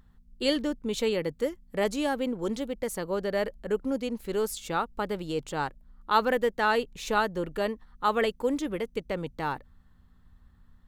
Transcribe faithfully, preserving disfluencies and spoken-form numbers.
இல்துத்மிஷை அடுத்து ரஜியாவின் ஒன்றுவிட்ட சகோதரர் ருக்னுதீன் ஃபிரோஸ் ஷா பதவியேற்றார், அவரது தாய் ஷா துர்கன் அவளைக் கொன்றுவிடத் திட்டமிட்டார்.